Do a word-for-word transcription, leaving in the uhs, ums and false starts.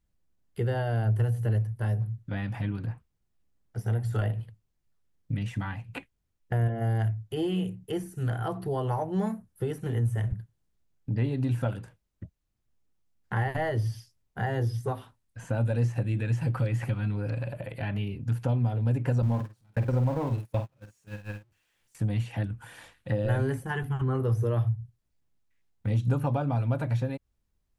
كده تلاتة تلاتة تعادل. تمام، حلو ده. أسألك سؤال. ماشي معاك. آه إيه اسم أطول عظمة في جسم الإنسان؟ دي دي الفخدة. عاش عاش صح. بس انا دارسها دي دارسها كويس كمان، ويعني ضفتها لمعلوماتي كذا مرة كذا مرة وضفتها بس. بس ماشي حلو. لا، آه، أنا لسه عارفها النهاردة بصراحة. ماشي ضيفها بقى لمعلوماتك عشان ايه.